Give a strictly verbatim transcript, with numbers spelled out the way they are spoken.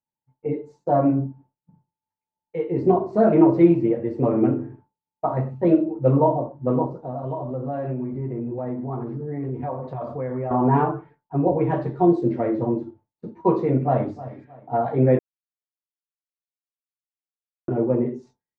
it's um, it is not certainly not easy at this moment, but I think the lot of the lot uh, a lot of the learning we did in wave one has really helped us where we are now, and what we had to concentrate on to put in place uh, in red. You know, when it's